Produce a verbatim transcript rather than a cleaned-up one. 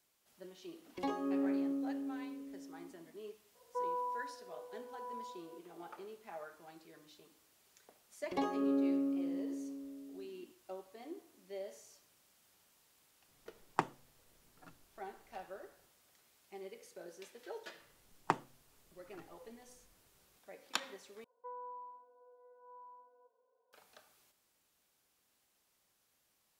the machine. I've already unplugged mine because mine's underneath. So you first of all unplug the machine. You don't want any power going to your machine. Second thing you do is we open this front cover and it exposes the filter. We're going to open this right here, this ring.